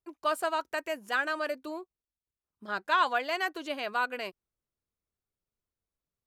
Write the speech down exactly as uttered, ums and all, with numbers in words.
तूं कसो वागता तें जाणा मरे तूं? म्हाका आवडलें ना तुजें हें वागणें.